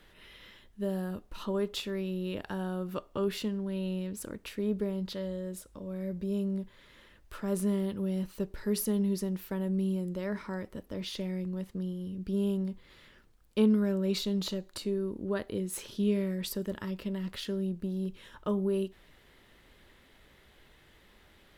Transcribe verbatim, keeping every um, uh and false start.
the poetry of ocean waves or tree branches, or being present with the person who's in front of me and their heart that they're sharing with me, being in relationship to what is here so that I can actually be awake.